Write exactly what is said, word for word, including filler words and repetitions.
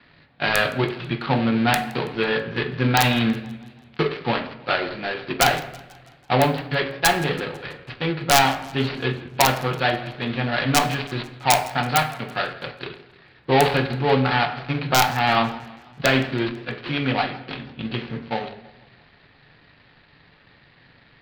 uh, which to become the, sort of the, the, the main touch point, I suppose, in those debates. I wanted to extend it a little bit, to think about these uh, byproduct data that's been generated not just as part of transactional processes, but also to broaden that out, to think about how data is accumulating in different forms.